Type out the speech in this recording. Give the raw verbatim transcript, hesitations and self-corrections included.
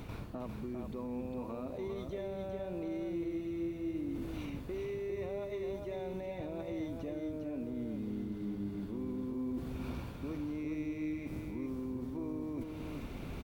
abdou hai jani hai jani hai jani bunyi